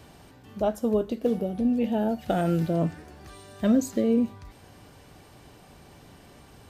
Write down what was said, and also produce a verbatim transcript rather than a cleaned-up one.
That's a vertical garden we have, and uh, I must say